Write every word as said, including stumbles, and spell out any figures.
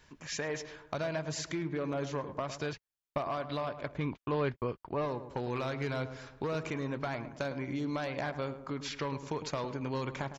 says, I don't have a Scooby on those Rockbusters, but I'd like a Pink Floyd book. Well, Paula, you know, working in a bank, don't you, you may have a good strong foothold in the world of capital.